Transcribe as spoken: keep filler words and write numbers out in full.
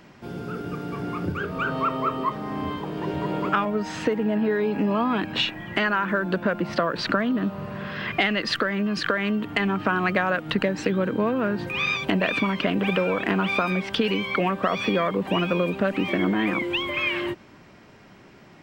I was sitting in here eating lunch, and I heard the puppy start screaming. And it screamed and screamed, and I finally got up to go see what it was. And that's when I came to the door, and I saw Miss Kitty going across the yard with one of the little puppies in her mouth.